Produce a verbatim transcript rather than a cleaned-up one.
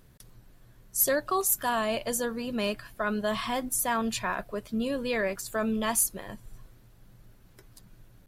Circle Sky is a remake from the "Head" soundtrack with new lyrics from Nesmith.